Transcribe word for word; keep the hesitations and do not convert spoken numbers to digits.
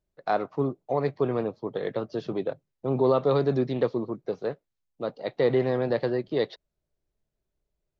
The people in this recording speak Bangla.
আর ফুল অনেক পরিমাণে ফুটে, এটা হচ্ছে সুবিধা। এবং গোলাপে হয়তো দুই তিনটা ফুল ফুটতেছে, বাট একটা এডেনিয়ামে দেখা যায় কি